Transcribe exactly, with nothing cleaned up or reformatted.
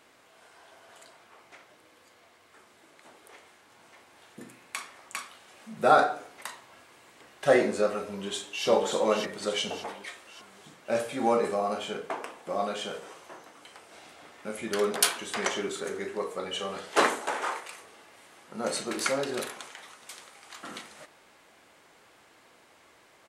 That tightens everything, just shocks it all into position. If you want to varnish it, varnish it. If you don't, just make sure it's got a good whip finish on it. And that's about the size of it.